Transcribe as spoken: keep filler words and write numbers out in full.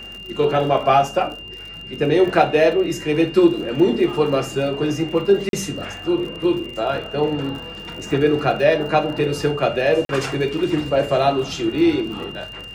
e colocar numa pasta, e também um caderno e escrever tudo. É muita informação, coisas importantíssimas, tudo, tudo, tá? Então, escrever no caderno, cada um ter o seu caderno para escrever tudo que a gente vai falar no shiurim, né?